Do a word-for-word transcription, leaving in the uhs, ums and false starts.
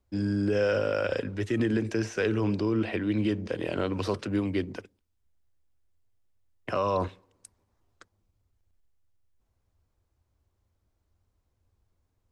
ال- البيتين اللي انت لسه قايلهم دول حلوين جدا، يعني انا اتبسطت بيهم جدا. اه.